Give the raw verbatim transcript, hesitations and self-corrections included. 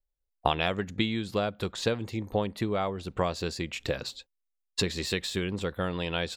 On average, B U's lab took seventeen point two hours to process each test. sixty-six students are currently in isolation.